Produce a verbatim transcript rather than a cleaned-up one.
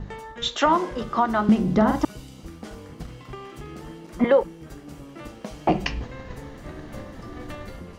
Strong economic data. Look.